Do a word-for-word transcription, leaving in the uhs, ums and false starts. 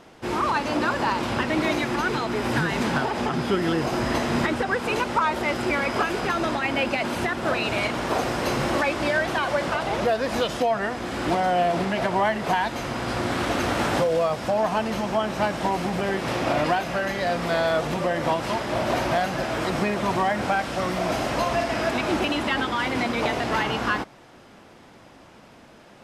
Oh, I didn't know that. I've been doing your prom all this time. I'm sure you will. And so we're seeing a process here. It comes down the line, they get separated. Right here, is that what happens? Yeah, this is a sorter where uh, we make a variety pack. So uh, four honeys will go inside, for blueberry, uh, raspberry, and uh, blueberries also. And it's made into a variety pack where we... And it continues down the line, and then you get the variety pack.